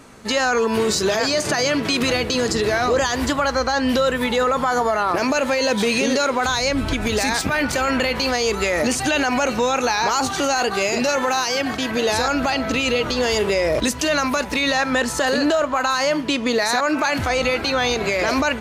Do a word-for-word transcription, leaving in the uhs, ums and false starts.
விஜய் அவர்கள் மூவிஸ்ல highest I am D B rating வச்சிருக்காங்க. ஒரு அஞ்சு படத்தை தான் இந்த ஒரு வீடியோல பார்க்க போறோம். நம்பர் ஃபைவ்ல பிகின். இந்த ஒரு படம் ஐ எம் டி பி ல சிக்ஸ் பாயிண்ட் செவன் ரேட்டிங் வாங்கியிருக்கு. லிஸ்ட்ல நம்பர் ஃபோர்ல மாஸ்டர் தான் இருக்கு. இந்த ஒரு படம் ஐ எம் டி பி ல செவன் பாயிண்ட் த்ரீ ரேட்டிங் வாங்கியிருக்கு. லிஸ்ட்ல நம்பர் த்ரீல மெர்சல். இந்த ஒரு படம் ஐ எம் டி பி ல செவன் பாயிண்ட் ஃபைவ் ரேட்டிங் வாங்கியிருக்கு. நம்பர்